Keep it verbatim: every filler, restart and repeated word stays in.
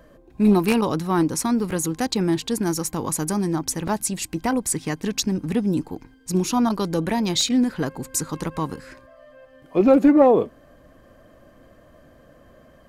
Mimo wielu odwołań do sądu w rezultacie mężczyzna został osadzony na obserwacji w szpitalu psychiatrycznym w Rybniku. Zmuszono go do brania silnych leków psychotropowych. Odlatywałem.